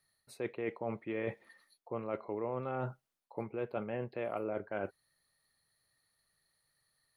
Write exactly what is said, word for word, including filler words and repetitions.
che compie con la corona completamente allargata.